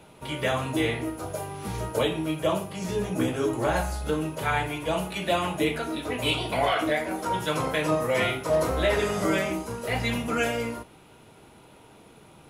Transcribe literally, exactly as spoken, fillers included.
Donkey down there. When me donkey's in the middle grass, don't tie me donkey down there, cause if it ain't all that, jump and bray. Let him bray, let him bray.